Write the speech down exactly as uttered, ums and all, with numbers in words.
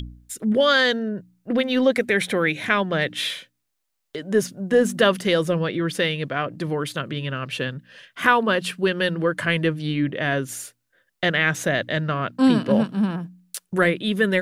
One, when you look at their story, how much this this dovetails on what you were saying about divorce not being an option, how much women were kind of viewed as an asset and not people, mm-hmm, mm-hmm. right? Even their